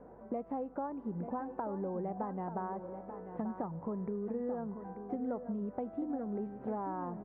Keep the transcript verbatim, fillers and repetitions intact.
และใช้ก้อนหินขว้างเปาโลและบานาบัสทั้งสองคนรู้เรื่องจึงหลบหนีไปที่เมืองลิสตรา